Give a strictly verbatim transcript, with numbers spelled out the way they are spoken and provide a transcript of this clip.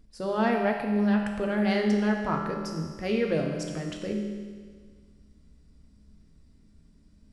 So I reckon we'll have to put our hands in our pockets and pay your bill, Mister Benchley.